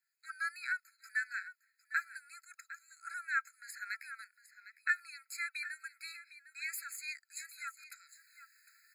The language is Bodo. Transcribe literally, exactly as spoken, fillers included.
अन्नानै आंखौ बुनाङा। आं नोंनि गथ'खौ रोङा बुंनो सानाखैमोन। आंनि ओंथिया बेनोमोन दि बियो सासे जुनिया गथ'।